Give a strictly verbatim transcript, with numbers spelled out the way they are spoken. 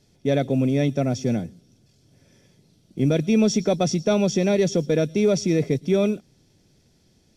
y a la comunidad internacional. Invertimos y capacitamos en áreas operativas y de gestión